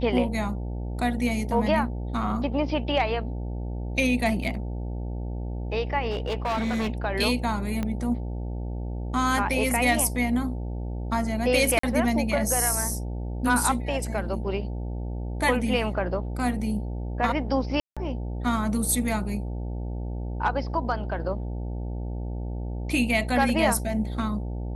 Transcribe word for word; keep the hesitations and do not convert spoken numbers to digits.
खेले। हो गया, कर दिया ये तो हो मैंने। गया। हाँ, कितनी सीटी आई अब? एक आई है। एक आई? एक और का वेट कर लो। एक आ गई अभी तो। हाँ, हाँ तेज गैस पे है ना, आ जाएगा। तेज कर दी मैंने गैस। गरम है। हाँ अब तेज कर दो पूरी, कर दी, फ्लेम कर दो। कर दी कर दी दूसरी आ गई? हाँ दूसरी भी आ गई। अब इसको बंद कर दो। ठीक है, कर दी गैस बंद। हाँ